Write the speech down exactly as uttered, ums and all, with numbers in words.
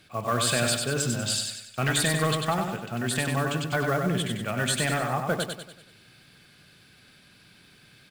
of our SaaS business, to understand gross profit, to understand margins by revenue stream, to understand our OpEx